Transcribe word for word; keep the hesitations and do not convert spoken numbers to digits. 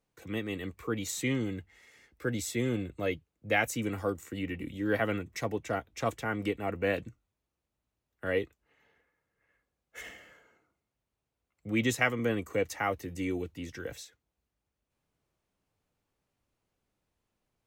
commitment. And pretty soon, pretty soon, like, that's even hard for you to do. You're having a trouble, tr- tough time getting out of bed. All right. We just haven't been equipped how to deal with these drifts.